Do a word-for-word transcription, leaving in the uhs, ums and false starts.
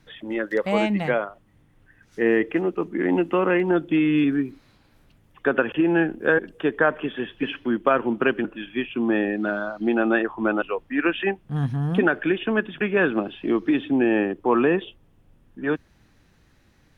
σημεία διαφορετικά. Ε, ναι. ε, εκείνο το οποίο είναι τώρα είναι ότι καταρχήν ε, και κάποιες αισθήσεις που υπάρχουν πρέπει να τις σβήσουμε, να μην ανα, έχουμε αναζωοπήρωση mm-hmm. και να κλείσουμε τις πληγές μας, οι οποίες είναι πολλές, διότι